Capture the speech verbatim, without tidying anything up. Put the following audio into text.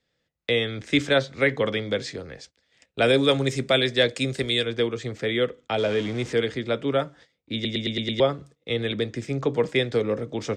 en cifras récord de inversiones. La deuda municipal es ya quince millones de euros inferior a la del inicio de legislatura y lleva en el veinticinco por ciento de los recursos